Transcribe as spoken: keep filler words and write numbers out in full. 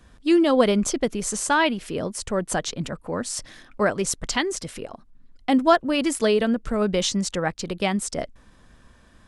You know what antipathy society feels toward such intercourse, or at least pretends to feel, and what weight is laid on the prohibitions directed against it.